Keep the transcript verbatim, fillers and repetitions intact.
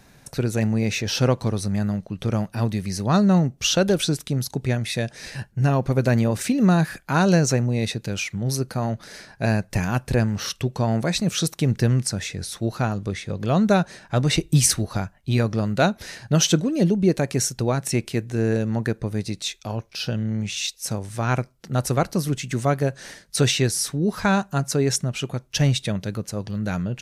który zajmuje się szeroko rozumianą kulturą audiowizualną. Przede wszystkim skupiam się na opowiadaniu o filmach, ale zajmuję się też muzyką, teatrem, sztuką, właśnie wszystkim tym, co się słucha albo się ogląda, albo się i słucha i ogląda. No szczególnie lubię takie sytuacje, kiedy mogę powiedzieć o czymś, co warto, na co warto zwrócić uwagę, co się słucha, a co jest na przykład częścią tego, co oglądamy.